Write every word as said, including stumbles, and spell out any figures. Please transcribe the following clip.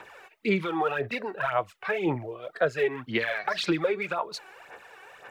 even when I didn't have paying work, as in, yes. actually, maybe that was